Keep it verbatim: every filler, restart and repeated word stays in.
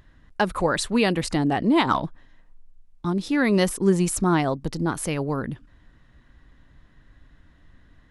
Of course, we understand that now. On hearing this, Lizzie smiled but did not say a word.